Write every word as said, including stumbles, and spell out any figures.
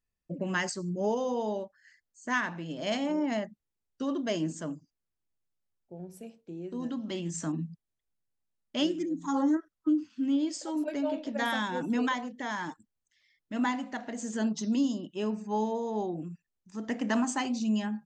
com mais humor, sabe? É tudo bênção, Com certeza. tudo bênção. Ingrid, Pois falando Então nisso, foi tenho que bom que conversar com dar. Meu você. marido tá, meu marido tá precisando de mim, eu vou, vou ter que dar uma saidinha.